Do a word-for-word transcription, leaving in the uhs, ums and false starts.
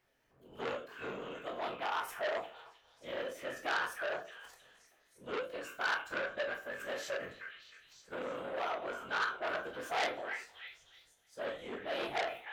Look who the one gospel is his gospel. Luke is thought to have been a physician who uh, was not one of the disciples. So you may have